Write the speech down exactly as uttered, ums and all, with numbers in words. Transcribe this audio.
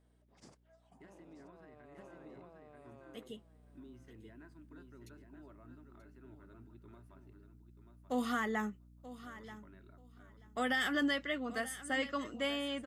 Ya sé, mira, vamos a dejar esta, vamos a dejar esta. ¿De qué? Mis Elianas son puras preguntas así como random, a ver si a lo mejor dan un poquito más fácil. Ojalá, ojalá. Ahora, hablando de preguntas, ¿sabe cómo? De